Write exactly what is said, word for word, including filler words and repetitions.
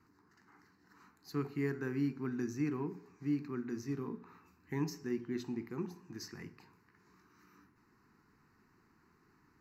So here the v equal to zero, v equal to zero, hence the equation becomes this like.